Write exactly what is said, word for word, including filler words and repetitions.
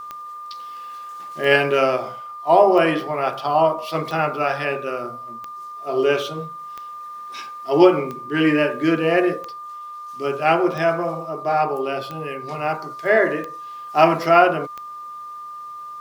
And uh, always when I taught, sometimes I had uh, a lesson. I wasn't really that good at it, but I would have a, a Bible lesson, and when I prepared it, I would try to